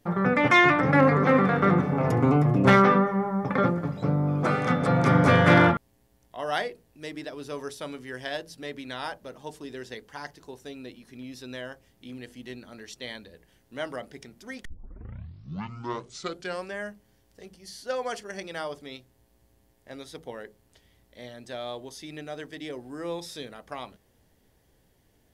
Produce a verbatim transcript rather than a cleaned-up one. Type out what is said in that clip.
All right, maybe that was over some of your heads, maybe not, but hopefully there's a practical thing that you can use in there, even if you didn't understand it. Remember, I'm picking three. Sit down there. Thank you so much for hanging out with me and the support. And uh, we'll see you in another video real soon, I promise.